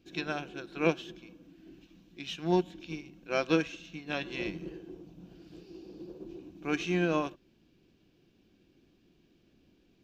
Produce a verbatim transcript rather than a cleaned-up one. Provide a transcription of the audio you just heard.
wszystkie nasze troski i smutki, radości i nadzieje. Prosimy o